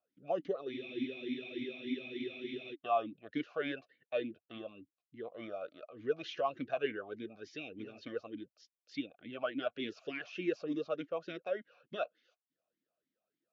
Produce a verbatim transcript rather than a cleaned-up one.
more importantly, uh, you're good friends and um, you're a, uh, a really strong competitor within the scene, within the serious limited scene. You might not be as flashy as some of those other folks out there, but